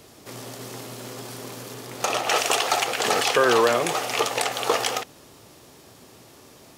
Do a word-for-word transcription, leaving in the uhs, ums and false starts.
Stir it around.